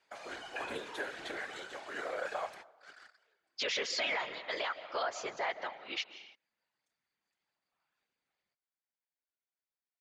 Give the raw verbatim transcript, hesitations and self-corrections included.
我对你这这个人已经不热爱他。就是虽然你们两个现在等于是。